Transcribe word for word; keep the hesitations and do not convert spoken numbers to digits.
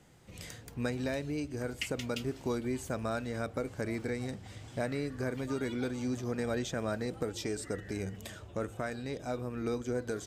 महिलाएं भी घर संबंधित कोई भी सामान यहाँ पर ख़रीद रही हैं, यानी घर में जो रेगुलर यूज होने वाली सामानें परचेज़ करती हैं। और फाइनली अब हम लोग जो है दर्शन